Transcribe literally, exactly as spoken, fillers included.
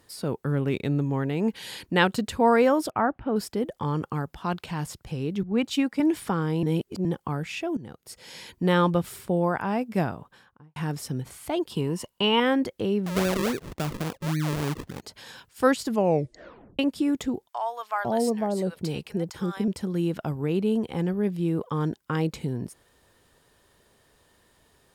so early in the morning. Now, tutorials are posted on our podcast page, which you can find in our show notes. Now, before I go, I have some thank yous and a very special announcement. First of all, thank you to all of our all listeners of our who have taken the time to leave a rating and a review on iTunes.